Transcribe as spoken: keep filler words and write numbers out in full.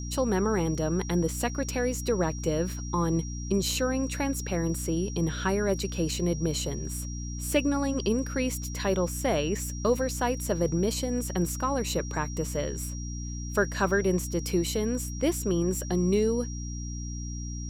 Memorandum and the Secretary's Directive on Ensuring Transparency in Higher Education Admissions, signaling increased Title six oversights of admissions and scholarship practices. For covered institutions, this means a new